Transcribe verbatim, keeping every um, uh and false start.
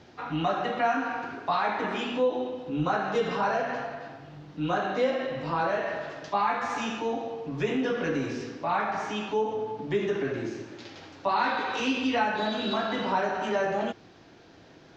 मध्य प्रांत, part B को मध्य भारत, मध्य Bharat, part सी को विंध्य प्रदेश, पार्ट सी को विंध्य प्रदेश। पार्ट ए की राजधानी, मध्य भारत की राजधानी